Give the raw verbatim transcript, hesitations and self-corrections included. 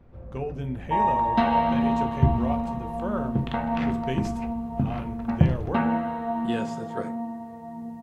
golden halo that H O K brought to the firm was based on their work. Yes, that's right.